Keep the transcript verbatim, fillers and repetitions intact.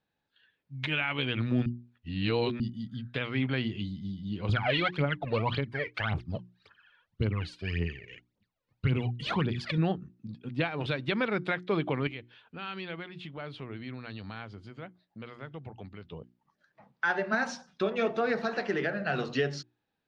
grave del mundo y, y, y, y terrible y, y, y, o sea, ahí va a quedar como el ojete Kraft, ¿no? Pero este, pero híjole, es que no, ya, o sea, ya me retracto de cuando dije, no, mira, Belichick va a sobrevivir un año más, etcétera, me retracto por completo. ¿eh? Además, Toño, todavía falta que le ganen a los Jets.